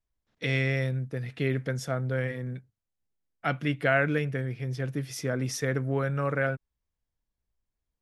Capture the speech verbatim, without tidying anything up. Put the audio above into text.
En- tenés que ir pensando en aplicar la inteligencia artificial y ser bueno realmente